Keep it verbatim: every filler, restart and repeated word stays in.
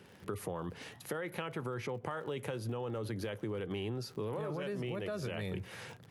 reform. It's very controversial, partly because no one knows exactly what it means. What yeah, does what that is, mean what exactly? Does it mean?